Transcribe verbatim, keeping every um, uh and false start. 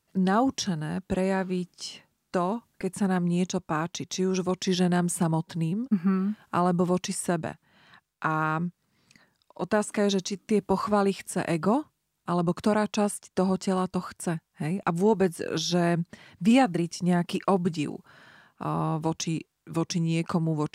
naučené prejaviť to, keď sa nám niečo páči, či už voči ženám samotným, mm-hmm. alebo voči sebe. A otázka je, že či tie pochvaly chce ego, alebo ktorá časť toho tela to chce. Hej? A vôbec, že vyjadriť nejaký obdiv uh, voči, voči niekomu, voči